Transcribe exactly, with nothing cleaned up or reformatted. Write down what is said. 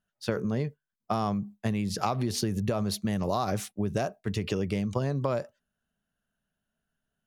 certainly. Um, and he's obviously the dumbest man alive with that particular game plan. But